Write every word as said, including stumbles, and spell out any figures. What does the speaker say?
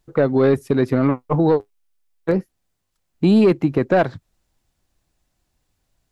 que hago es seleccionar los jugadores y etiquetar.